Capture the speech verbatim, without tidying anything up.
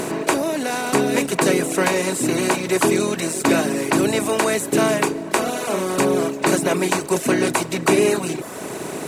Make it tell your friends, say you the feel this guy. Don't even waste time. Uh, Cause now me you go follow till the day we